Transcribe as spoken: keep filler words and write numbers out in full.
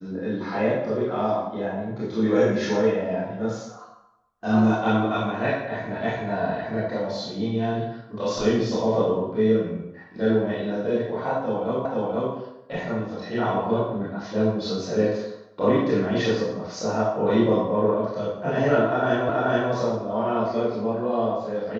الحياة بطريقة يعني ممكن تقولي وردي شوية يعني. بس اما اما اما هناك احنا احنا احنا كمصريين يعني متاثرين بالثقافه الاوروبيه من الاحتلال وما الى ذلك. وحتى ولو احنا منفتحين على غرب من الافلام والمسلسلات، طريقه المعيشه ذات نفسها قريبه لبره اكتر. انا هنا انا هنا انا هنا مثلا لو انا طلعت بره في في